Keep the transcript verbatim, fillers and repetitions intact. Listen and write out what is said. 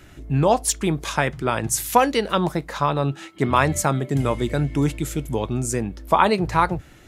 Nord Stream Pipelines von den Amerikanern gemeinsam mit den Norwegern durchgeführt worden sind. Vor einigen Tagen